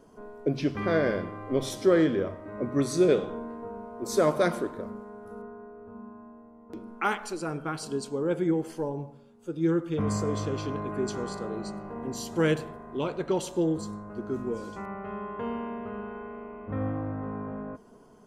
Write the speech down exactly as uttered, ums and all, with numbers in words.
and Japan and Australia and Brazil and South Africa. Act as ambassadors wherever you're from for the European Association of Israel Studies and spread, like the Gospels, the good word.